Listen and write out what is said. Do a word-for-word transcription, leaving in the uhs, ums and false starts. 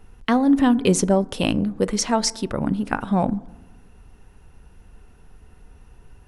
Alan found Isabel King with his housekeeper when he got home.